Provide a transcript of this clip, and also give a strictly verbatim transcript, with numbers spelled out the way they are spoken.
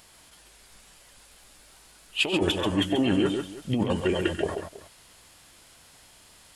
Solo están disponibles durante la temporada.